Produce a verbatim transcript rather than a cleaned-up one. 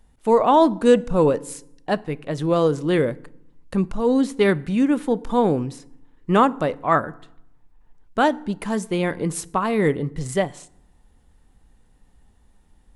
For all good poets, epic as well as lyric, compose their beautiful poems not by art, but because they are inspired and possessed